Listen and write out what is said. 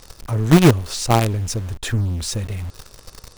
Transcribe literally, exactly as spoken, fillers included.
A real silence of the tomb set in.